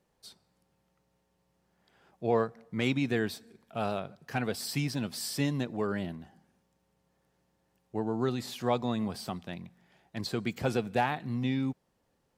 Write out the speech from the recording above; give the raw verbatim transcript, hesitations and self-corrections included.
Or maybe there's uh, kind of a season of sin that we're in, where we're really struggling with something. And so because of that new